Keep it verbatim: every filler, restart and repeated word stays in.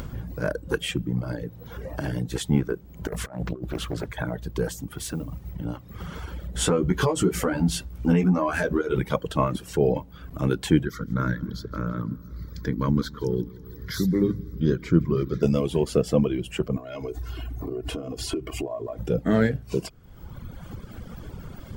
that, that should be made, and just knew that, that Frank Lucas was a character destined for cinema, you know. So because we're friends, and even though I had read it a couple of times before under two different names, um, I think one was called True Blue. Yeah, True Blue. But then there was also somebody who was tripping around with The Return of Superfly, like that. Oh, yeah. That's